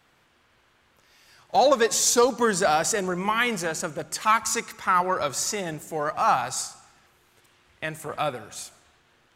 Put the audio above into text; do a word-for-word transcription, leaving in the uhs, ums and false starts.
All of it sobers us and reminds us of the toxic power of sin for us and for others.